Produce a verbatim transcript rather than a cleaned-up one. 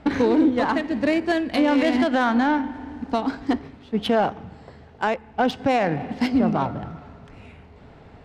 Unë, ja. Po them të drejtën e... Jam vetë të dhënë, po. Kështu që është perlë, kjo babe.